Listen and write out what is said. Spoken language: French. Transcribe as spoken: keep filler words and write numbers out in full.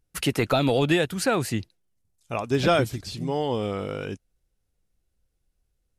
qui était quand même rodé à tout ça aussi. Alors déjà, effectivement, euh,